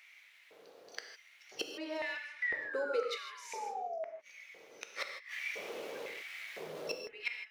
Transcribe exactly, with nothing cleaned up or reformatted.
We have two pictures.